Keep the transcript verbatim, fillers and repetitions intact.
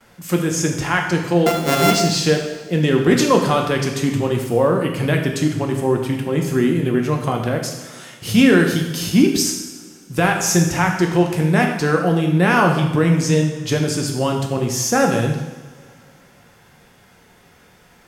For the syntactical relationship in the original context of two twenty-four, it connected two twenty-four with two twenty-three in the original context. Here, he keeps that syntactical connector, only now he brings in Genesis one twenty-seven